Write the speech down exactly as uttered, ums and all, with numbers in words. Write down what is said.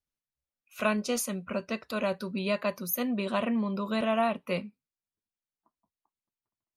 Frantsesen protektoratu bilakatu zen Bigarren Mundu Gerrara arte.